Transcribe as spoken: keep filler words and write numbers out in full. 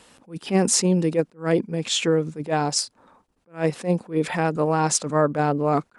We can't seem to get the right mixture of the gas, but I think we've had the last of our bad luck.